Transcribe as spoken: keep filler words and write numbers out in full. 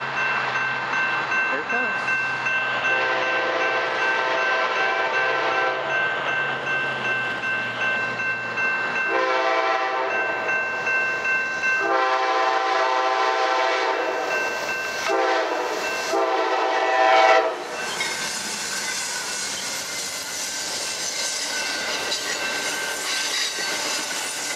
Here it comes.